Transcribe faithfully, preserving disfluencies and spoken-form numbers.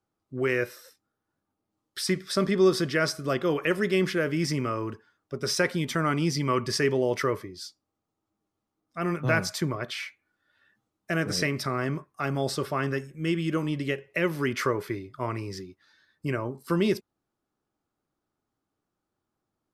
with, see, some people have suggested like, oh, every game should have easy mode, but the second you turn on easy mode, disable all trophies. I don't know. Oh. That's too much. And at right. the same time, I'm also fine that maybe you don't need to get every trophy on easy. You know, for me, it's